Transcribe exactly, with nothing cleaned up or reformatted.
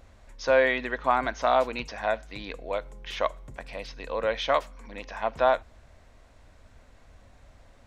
So the requirements are we need to have the workshop. Okay, so the auto shop, we need to have that.